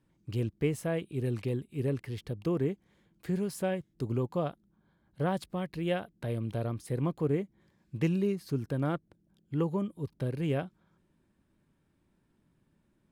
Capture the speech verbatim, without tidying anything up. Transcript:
ᱜᱮᱞᱯᱮᱥᱟᱭ ᱤᱨᱟᱹᱞᱜᱮᱞ ᱤᱨᱟᱹᱞ ᱠᱷᱨᱤᱥᱴᱟᱵᱫᱚ ᱨᱮ ᱯᱷᱤᱨᱳᱡ ᱥᱟᱦᱚ ᱛᱩᱜᱷᱞᱚᱠᱟᱜ ᱨᱟᱡᱽᱯᱟᱴ ᱨᱮᱭᱟᱜ ᱛᱟᱭᱚᱢ ᱫᱟᱨᱟᱢ ᱥᱮᱨᱢᱟ ᱠᱚᱨᱮ ᱫᱤᱞᱞᱤ ᱥᱟᱞᱛᱟᱱᱟᱛ ᱞᱚᱜᱚᱱ ᱩᱛᱛᱚᱨ ᱨᱮᱭᱟᱜ